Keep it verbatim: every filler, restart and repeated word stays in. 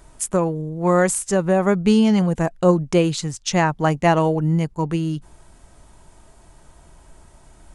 It's the worst I've ever been in with an audacious chap like that old Nickleby.